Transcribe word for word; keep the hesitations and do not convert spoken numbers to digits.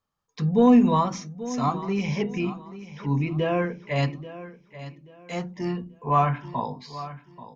The boy was suddenly happy to be there at, at the warehouse.